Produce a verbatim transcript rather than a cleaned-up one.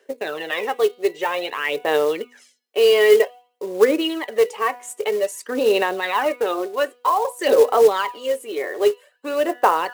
phone, and I have like the giant iPhone, and reading the text and the screen on my iPhone was also a lot easier. Like, who would have thought